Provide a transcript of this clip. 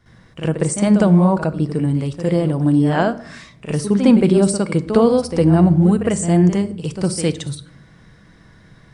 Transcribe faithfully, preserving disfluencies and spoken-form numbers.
representa un nuevo capítulo en la historia de la humanidad, resulta imperioso que todos tengamos muy presente estos hechos,